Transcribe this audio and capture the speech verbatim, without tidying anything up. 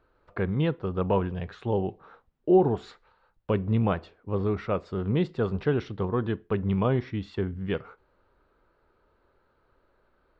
Мета, добавленная к слову орус, поднимать, возвышаться вместе, означали что-то вроде поднимающийся вверх.